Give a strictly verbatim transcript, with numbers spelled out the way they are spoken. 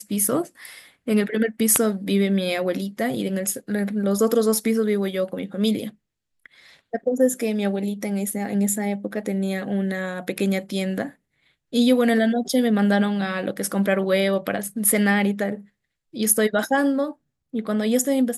pisos. En el primer piso vive mi abuelita y en el se- en los otros dos pisos vivo yo con mi familia. La cosa es que mi abuelita en esa, en esa época tenía una pequeña tienda y yo, bueno, en la noche me mandaron a lo que es comprar huevo para cenar y tal. Y estoy bajando y cuando yo estoy